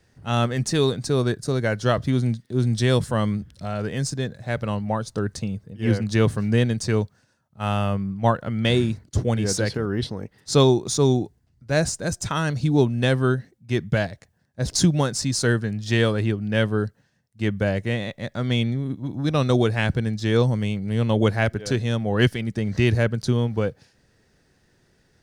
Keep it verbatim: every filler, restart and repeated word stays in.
um, until until the, until it got dropped. He was in he was in jail from uh, the incident happened on March thirteenth, and yeah. he was in jail from then until um, March uh, May twenty-second. Yeah, just here recently. So so that's that's time he will never get back. That's two months he served in jail that he'll never get back. And, and, I mean, we don't know what happened in jail. I mean, we don't know what happened yeah. to him or if anything did happen to him, but